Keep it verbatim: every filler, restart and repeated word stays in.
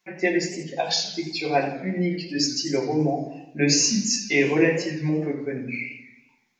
Caractéristique architecturale unique de style roman, le site est relativement peu connu.